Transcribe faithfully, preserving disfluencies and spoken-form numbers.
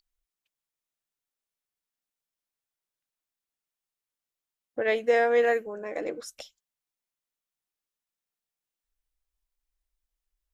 Por ahí debe haber alguna, le busque.